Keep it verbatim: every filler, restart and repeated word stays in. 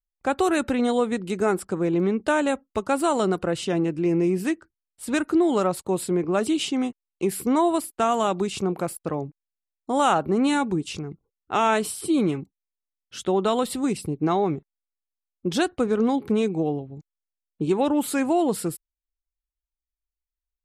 которое приняло вид гигантского элементаля, показало на прощание длинный язык, сверкнуло раскосыми глазищами и снова стало обычным костром. Ладно, не обычным, а синим, что удалось выяснить Наоми. Джет повернул к ней голову. Его русые волосы